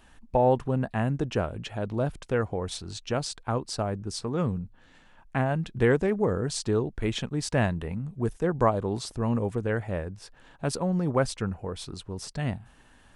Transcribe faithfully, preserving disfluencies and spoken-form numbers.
Baldwin and the judge had left their horses just outside the saloon, and there they were, still patiently standing, with their bridles thrown over their heads, as only Western horses will stand.